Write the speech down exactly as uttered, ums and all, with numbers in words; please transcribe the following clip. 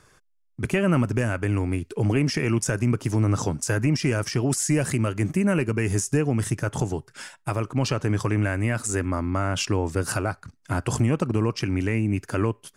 בקרן המטבע הבינלאומית אומרים שאלו צעדים בכיוון הנכון, צעדים שיאפשרו שיח עם ארגנטינה לגבי הסדר ומחיקת חובות. אבל כמו שאתם יכולים להניח, זה ממש לא עובר חלק. התוכניות הגדולות של מילי נתקלות